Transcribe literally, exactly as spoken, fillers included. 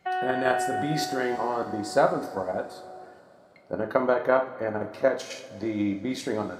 and that's the B string on the seventh fret. Then I come back up and I catch the B string on the